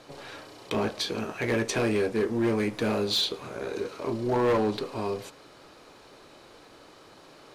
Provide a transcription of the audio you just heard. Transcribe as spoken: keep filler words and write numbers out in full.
But uh, I got to tell you, it really does uh, a world of